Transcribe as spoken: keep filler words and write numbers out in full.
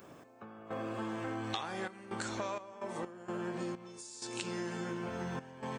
I am covered in skin.